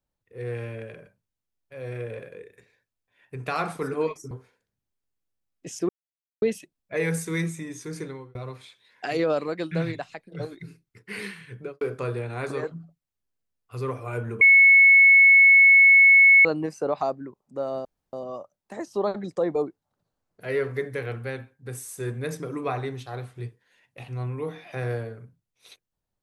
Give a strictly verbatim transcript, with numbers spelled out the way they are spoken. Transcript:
آه آه انت عارفه اللي هو. السويسي. السويسي. ايوه السويسي، السويسي اللي ما بيعرفش. ايوه الراجل ده بيضحكني قوي. ده في ايطاليا، انا عايز اروح، بجد. عايز اروح واقابله بقى. انا نفسي اروح اقابله ده. تحسه راجل طيب قوي. ايوه بجد غلبان، بس الناس مقلوبة عليه مش عارف ليه. احنا نروح آه